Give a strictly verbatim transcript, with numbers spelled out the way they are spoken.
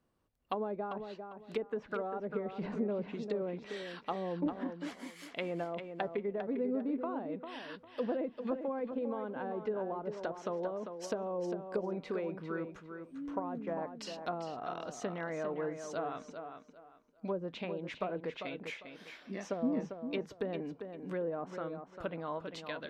Oh my gosh, oh my gosh. Get this girl out of here. She doesn't know what she's doing. Um, um, and, you know, I figured everything would be fine. But I, before I came on, I did a lot of stuff solo. So going to a group project uh, scenario was um, was a change, but a good change. So it's been really awesome putting all of it together.